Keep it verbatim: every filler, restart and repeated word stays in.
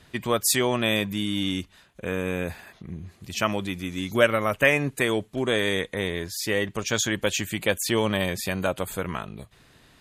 situazione di eh, diciamo di, di, di guerra latente oppure eh, si è il processo di pacificazione si è andato affermando?